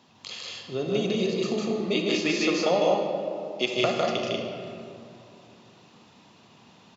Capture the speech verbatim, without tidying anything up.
The need is to make this more effective.